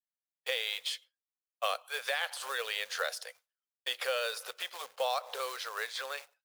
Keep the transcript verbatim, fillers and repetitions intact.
page. Uh, that's really interesting because the people who bought Doge originally,